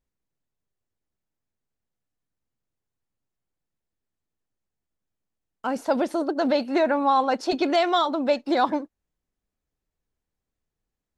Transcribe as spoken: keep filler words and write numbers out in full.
Ay sabırsızlıkla bekliyorum valla. Çekirdeğimi aldım bekliyorum.